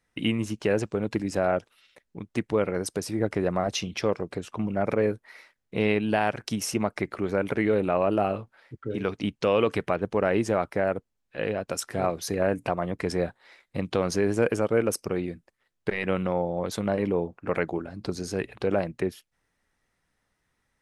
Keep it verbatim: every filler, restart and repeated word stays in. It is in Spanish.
y ni siquiera se pueden utilizar un tipo de red específica que se llama chinchorro, que es como una red eh, larguísima que cruza el río de lado a lado Ok. y, lo, y todo lo que pase por ahí se va a quedar eh, atascado, sea del tamaño que sea. Entonces esa- esas redes las prohíben, pero no, eso nadie lo, lo regula. Entonces, eh, entonces la gente